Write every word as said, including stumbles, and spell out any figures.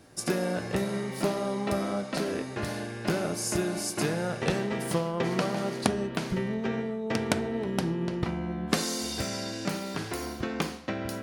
Der Informatik, das ist der Informatik Blues.